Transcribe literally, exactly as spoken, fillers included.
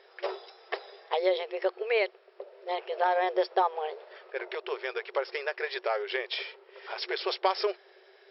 Aí a gente fica com medo, né? Que as aranhas desse tamanho. Pelo que eu tô vendo aqui, parece que é inacreditável, gente. As pessoas passam